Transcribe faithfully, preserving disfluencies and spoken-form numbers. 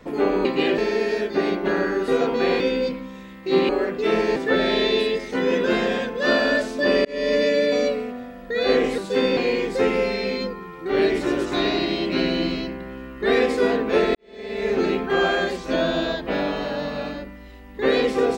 Forgiving mercifully, He forgives grace relentlessly. Grace seizing, grace sustaining, grace unveiling Christ above, grace